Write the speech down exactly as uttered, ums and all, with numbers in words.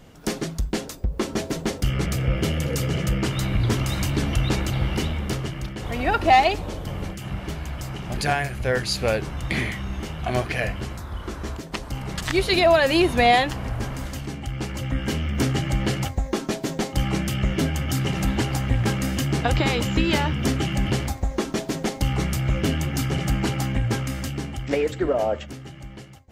Are you okay? I'm dying of thirst, but I'm okay. You should get one of these, man. Okay, see ya. May's Garage.